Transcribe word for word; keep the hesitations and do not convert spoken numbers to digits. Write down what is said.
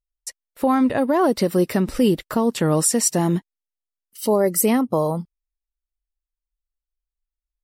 formed a relatively complete cultural system. For example,